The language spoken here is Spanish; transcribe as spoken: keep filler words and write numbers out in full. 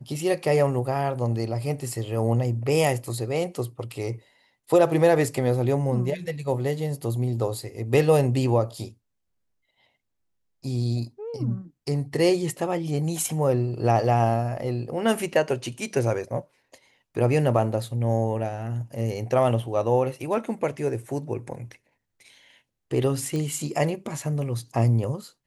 Quisiera que haya un lugar donde la gente se reúna y vea estos eventos, porque fue la primera vez que me salió un mundial de Mm, League of Legends dos mil doce. Eh, velo en vivo aquí. Y en- mm, entré y estaba llenísimo el, la, la, el, un anfiteatro chiquito, ¿sabes, no? Pero había una banda sonora, eh, entraban los jugadores, igual que un partido de fútbol, ponte. Pero sí, sí, han ido pasando los años